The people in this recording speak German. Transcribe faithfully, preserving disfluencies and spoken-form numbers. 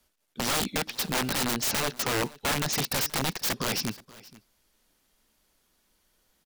Wie übt man einen Salto, ohne sich das Genick zu brechen?